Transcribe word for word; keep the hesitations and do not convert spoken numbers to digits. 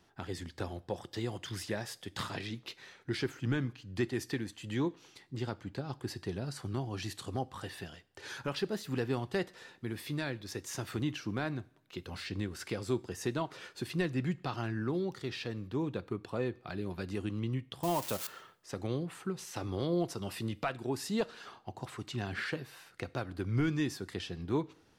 Un résultat emporté, enthousiaste, tragique. Le chef lui-même, qui détestait le studio, dira plus tard que c'était là son enregistrement préféré. Alors je sais pas si vous l'avez en tête, mais le final de cette symphonie de Schumann, qui est enchaîné au scherzo précédent, ce final débute par un long crescendo d'à peu près, allez, on va dire une minute trente. Ça gonfle, ça monte, ça n'en finit pas de grossir. Encore faut-il un chef capable de mener ce crescendo.